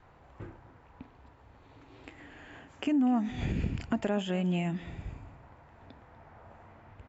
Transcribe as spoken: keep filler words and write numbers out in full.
кино отражение.